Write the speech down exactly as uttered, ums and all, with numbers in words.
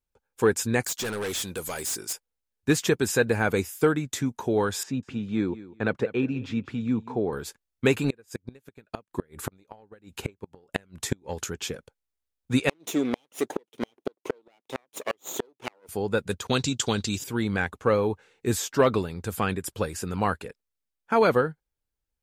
for its next-generation devices. This chip is said to have a thirty-two core C P U and up to eighty G P U cores, making it a significant upgrade from the already capable M two Ultra chip. The M two Max-equipped MacBook Pro laptops are so powerful that the twenty twenty-three Mac Pro is struggling to find its place in the market. However,